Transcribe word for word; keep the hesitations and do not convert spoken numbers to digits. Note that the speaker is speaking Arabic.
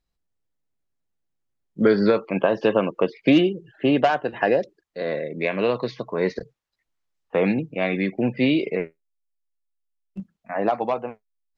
بالظبط، انت عايز تفهم القصه في في بعض الحاجات آه، بيعملوا لها قصه كويسه. فاهمني؟ يعني بيكون في آه، هيلعبوا بعض